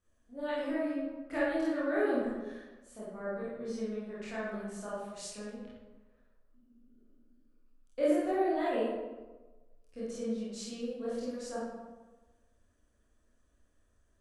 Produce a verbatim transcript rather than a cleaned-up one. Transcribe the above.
"Then I heard you come into the room," said Margaret, resuming her trembling self-restraint. "Is it very late?" continued she, lifting herself